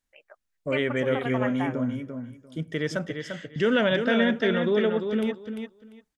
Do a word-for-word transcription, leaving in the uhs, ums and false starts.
Oye, pero qué bonito, bonito, qué interesante. Yo lamentablemente no tuve la oportunidad